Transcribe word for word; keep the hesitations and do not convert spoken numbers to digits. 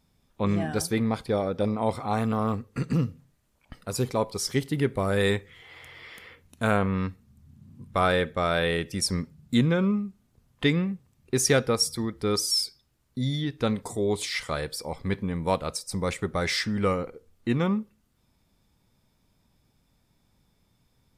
Und ja. deswegen macht ja dann auch einer, also ich glaube, das Richtige bei, ähm, bei, bei diesem Innen-Ding ist ja, dass du das I dann groß schreibst, auch mitten im Wort. Also zum Beispiel bei SchülerInnen.